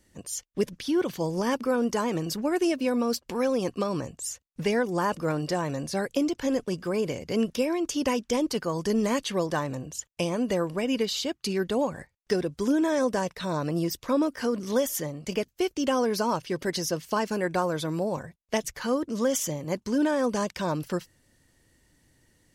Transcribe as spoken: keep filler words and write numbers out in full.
with beautiful lab-grown diamonds worthy of your most brilliant moments. Their lab-grown diamonds are independently graded and guaranteed identical to natural diamonds, and they're ready to ship to your door. Go to Blue Nile dot com and use promo code LISTEN to get fifty dollars off your purchase of five hundred dollars or more. That's code LISTEN at Blue Nile dot com for